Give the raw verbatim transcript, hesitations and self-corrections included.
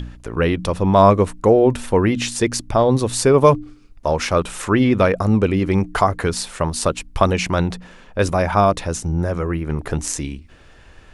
the rate of a mark of gold for each six pounds of silver, thou shalt free thy unbelieving carcass from such punishment as thy heart has never even conceived.